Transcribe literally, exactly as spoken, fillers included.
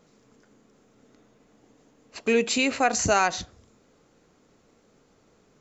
включи форсаж